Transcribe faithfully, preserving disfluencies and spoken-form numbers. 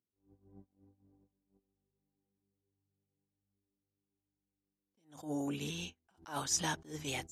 Den rolige og afslappede vejrtid